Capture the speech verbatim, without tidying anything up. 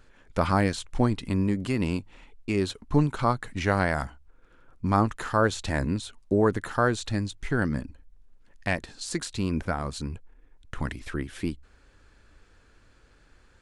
The highest point in New Guinea is Puncak Jaya, Mount Carstens, or the Carstens Pyramid, at sixteen thousand twenty-three feet.